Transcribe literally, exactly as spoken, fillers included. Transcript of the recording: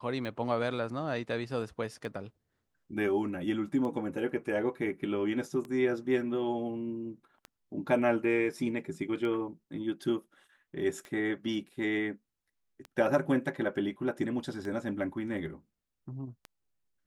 mejor y me pongo a verlas, ¿no? Ahí te aviso después qué tal. De una. Y el último comentario que te hago, que, que lo vi en estos días viendo un, un canal de cine que sigo yo en YouTube, es que vi que te vas a dar cuenta que la película tiene muchas escenas en blanco y negro. Ujú.